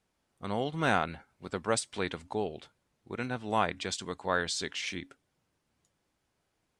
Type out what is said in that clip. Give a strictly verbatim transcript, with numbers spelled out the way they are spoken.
An old man, with a breastplate of gold, wouldn't have lied just to acquire six sheep.